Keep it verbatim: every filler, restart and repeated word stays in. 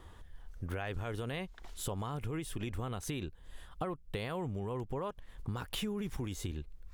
ড্ৰাইভাৰজনে ছমাহ ধৰি চুলি ধোৱা নাছিল আৰু তেওঁৰ মূৰৰ ওপৰত মাখি উৰি ফুৰিছিল।